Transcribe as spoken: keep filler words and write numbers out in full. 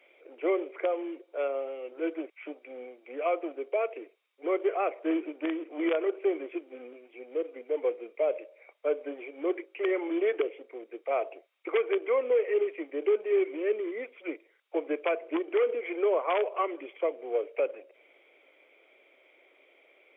Jones come uh, latest should be out of the party. Not us. They, they, we are not saying they should, be, should not be members of the party, but they should not claim leadership of the party because they don't know anything. They don't have any history of the party. They don't even know how armed struggle was started.